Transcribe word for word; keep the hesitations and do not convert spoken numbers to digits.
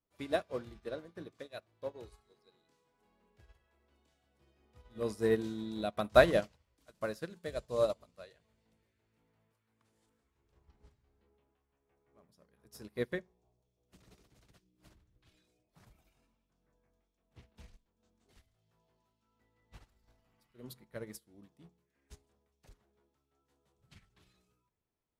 pila o literalmente le pega a todos los, del, los de la pantalla. Al parecer le pega a toda la pantalla. Vamos a ver, este es el jefe. Esperemos que cargue su ulti.